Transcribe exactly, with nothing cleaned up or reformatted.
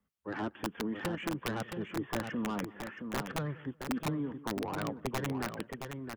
Perhaps it's a recession, perhaps it's recession-like. That's going to continue for a while, beginning now.